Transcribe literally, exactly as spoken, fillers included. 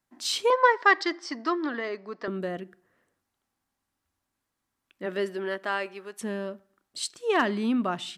Ce mai faceți, domnule Gutenberg?" Vezi dumneata, Ghivuță, știa limba și